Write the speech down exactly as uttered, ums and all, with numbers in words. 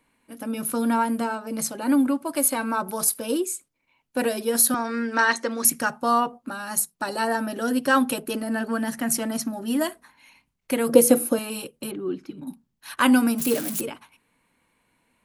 También fue una banda venezolana, un grupo que se llama Boss Bass, pero ellos son más de música pop, más balada melódica, aunque tienen algunas canciones movidas. Creo que ese fue el último. Ah, no, mentira, mentira.